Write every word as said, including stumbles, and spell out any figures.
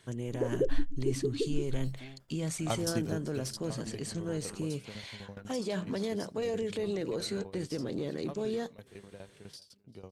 manera le sugieran y así se van dando las cosas. Eso no es que, ay, ya, mañana voy a abrirle el negocio desde mañana y voy a